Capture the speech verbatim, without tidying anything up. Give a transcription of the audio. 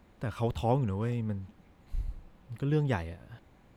แต่เขาท้องอยู่นะเว้ยมันมันก็เรื่องใหญ่อะ